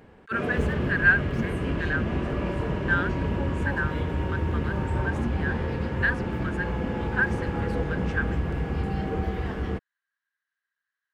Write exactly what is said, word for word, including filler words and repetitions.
professor کرار حسین کے کلام نعت، سلام، منقبت، مرثیہ، نظم و غزل ہر صنف سخن شامل